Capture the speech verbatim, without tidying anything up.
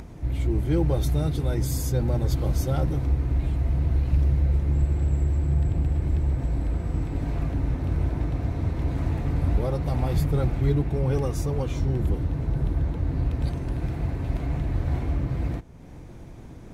Choveu bastante nas semanas passadas. Agora tá mais tranquilo com relação à chuva.